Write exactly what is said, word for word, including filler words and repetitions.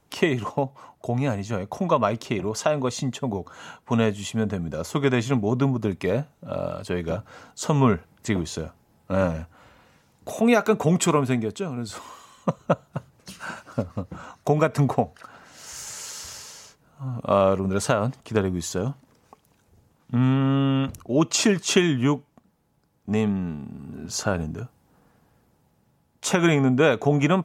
K로 공이 아니죠. 콩과 마이케이로 사연과 신청곡 보내주시면 됩니다. 소개되시는 모든 분들께 어, 저희가 선물 드리고 있어요. 네. 콩이 약간 공처럼 생겼죠. 그래서 공 같은 콩. 아, 여러분들의 사연 기다리고 있어요. 음, 오칠칠육 님 사연인데요. 책을 읽는데 공기는